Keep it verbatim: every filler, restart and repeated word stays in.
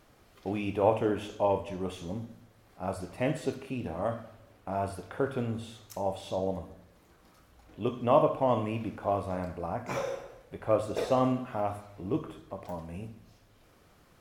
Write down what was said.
O ye daughters of Jerusalem, as the tents of Kedar, as the curtains of Solomon. Look not upon me because I am black, because the sun hath looked upon me.